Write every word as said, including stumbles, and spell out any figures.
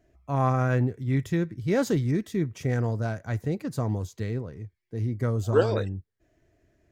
on YouTube. He has a YouTube channel that I think it's almost daily that he goes on. Really? And